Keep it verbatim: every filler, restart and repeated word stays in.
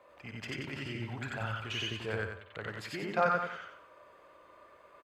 Die tägliche Gute Nacht Geschichte. Da gibt es jeden Tag